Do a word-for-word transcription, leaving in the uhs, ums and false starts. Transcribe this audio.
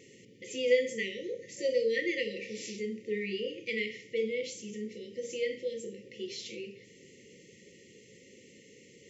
seasons now. So the one that I watched was season three, and I finished season four, because season four is about pastry.